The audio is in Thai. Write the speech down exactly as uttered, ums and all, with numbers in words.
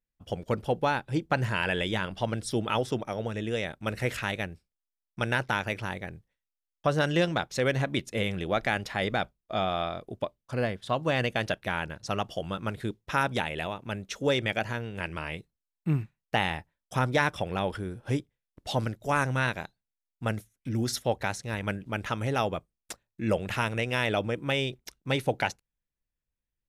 ผมค้นพบว่าเฮ้ยปัญหาหลายๆอย่างพอมันซูมเอาท์ซูมเอาท์มาเรื่อยๆอ่ะมันคล้ายๆกันมันหน้าตาคล้ายๆกันเพราะฉะนั้นเรื่องแบบ Seven Habits เองหรือว่าการใช้แบบเอ่ออุปกรณ์อะไรซอฟต์แวร์ในการจัดการอ่ะสำหรับผมอ่ะมันคือภาพใหญ่แล้วอ่ะมันช่วยแม้กระทั่งงานไม้แต่ความยากของเราคือเฮ้ยพอมันกว้างมากอ่ะมัน lose focus ง่ายมันมันทำให้เราแบบหลงทางได้ง่ายเราไม่ไม่ไม่โฟกัส